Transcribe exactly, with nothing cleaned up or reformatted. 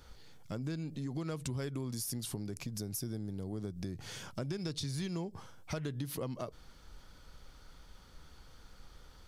And then you're going to have to hide all these things from the kids and say them in a way that they... And then the Chizino had a different... Um, uh,